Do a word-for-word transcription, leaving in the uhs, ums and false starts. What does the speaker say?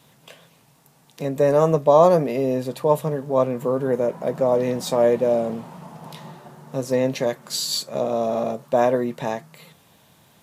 And then on the bottom is a twelve hundred watt inverter that I got inside um, a Xantrex uh, battery pack.